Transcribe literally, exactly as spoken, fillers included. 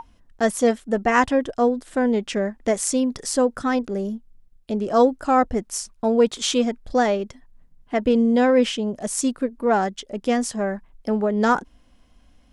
as if the battered old furniture that seemed so kindly, and the old carpets on which she had played, had been nourishing a secret grudge against her and were not